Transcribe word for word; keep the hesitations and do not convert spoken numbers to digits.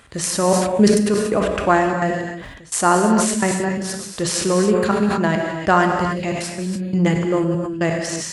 the soft mystery of twilight, the solemn silence of the slowly coming night, dawned in every in that lonely place.